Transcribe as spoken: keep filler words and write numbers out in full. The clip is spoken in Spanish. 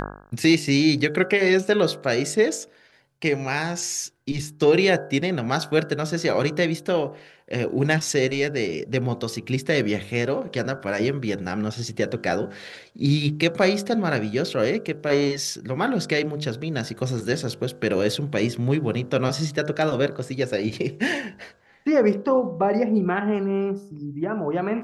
Sí, sí, yo creo que es de los países que más historia tienen o más fuerte. No sé si ahorita he visto eh, una serie de, de motociclista de viajero que anda por ahí en Vietnam, no sé si te ha tocado. Y qué país tan maravilloso, ¿eh? Qué país. Lo malo es que hay muchas minas y cosas de esas, pues, pero es un país muy bonito. No sé si te ha tocado ver cosillas ahí. Sí, he visto varias imágenes y, digamos, obviamente